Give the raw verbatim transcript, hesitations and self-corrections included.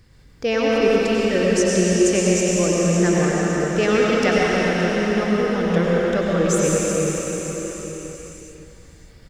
তেওঁ fifty first day চেৰিজ নামৰ তেওঁৰ কিতাপখনত অন্তৰ্ভুক্ত কৰিছিল।